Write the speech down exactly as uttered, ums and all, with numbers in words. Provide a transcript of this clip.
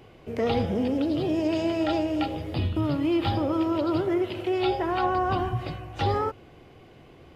कहीं